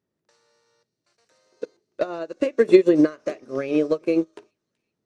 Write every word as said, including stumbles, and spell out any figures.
Uh, the paper is usually not that grainy looking.